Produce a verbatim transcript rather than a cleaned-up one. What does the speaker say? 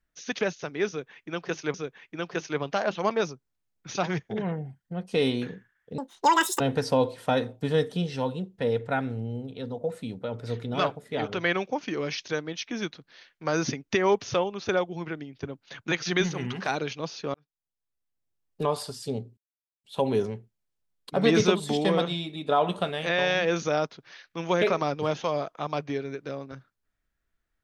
Se você tivesse essa mesa e não quisesse levantar, e não quisesse levantar, é só uma mesa, sabe? Hum, ok. Eu ainda acho estranho o pessoal que faz, principalmente quem joga em pé, pra mim, eu não confio. É uma pessoa que não é Não, eu confiável. também não confio, eu acho extremamente esquisito. Mas assim, ter a opção não seria algo ruim pra mim, entendeu? Mas é que essas mesas são muito Uhum. caras, nossa senhora. Nossa, sim. Só o mesmo. Ah, porque tem Mesa todo o sistema boa. de, de hidráulica, né? É, Então. exato. Não vou reclamar, não é só a madeira dela, né?